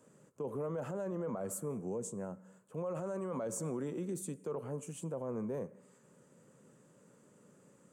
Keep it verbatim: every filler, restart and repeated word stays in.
또 그러면 하나님의 말씀은 무엇이냐? 정말 하나님의 말씀은 우리에게 이길 수 있도록 주신다고 하는데